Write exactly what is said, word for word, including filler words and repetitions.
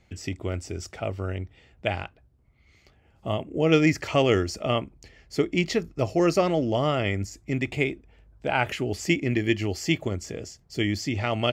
sequences covering that. Um, what are these colors? Um, so each of the horizontal lines indicate the actual se- individual sequences. So you see how much